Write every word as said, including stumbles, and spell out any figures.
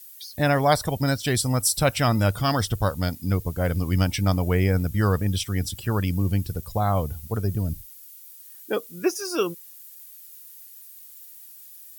And our last couple of minutes, Jason, let's touch on the Commerce Department notebook item that we mentioned on the way in, the Bureau of Industry and Security moving to the cloud. What are they doing? No, this is a